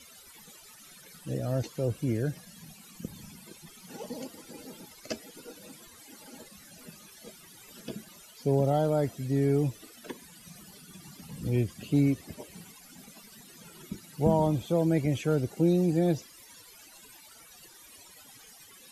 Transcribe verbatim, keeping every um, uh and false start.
They are still here. So what I like to do is keep, well, I'm still making sure the queen's in this,